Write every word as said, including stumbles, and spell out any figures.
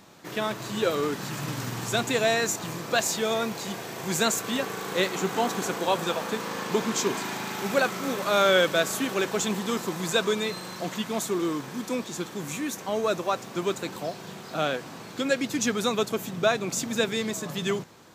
Quelqu'un qui, euh, qui vous intéresse, qui vous passionne, qui vous inspire, et je pense que ça pourra vous apporter beaucoup de choses. Donc voilà, pour euh, bah, suivre les prochaines vidéos, il faut vous abonner en cliquant sur le bouton qui se trouve juste en haut à droite de votre écran. Euh, comme d'habitude, j'ai besoin de votre feedback, donc si vous avez aimé cette vidéo,